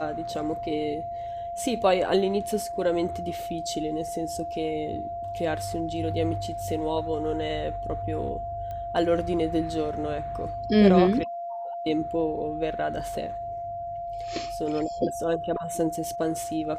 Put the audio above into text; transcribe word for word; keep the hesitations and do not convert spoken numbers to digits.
diciamo che sì, poi all'inizio è sicuramente difficile, nel senso che crearsi un giro di amicizie nuovo non è proprio all'ordine del giorno, ecco, però credo Mhm. che il tempo verrà da sé. Sono una persona anche abbastanza espansiva,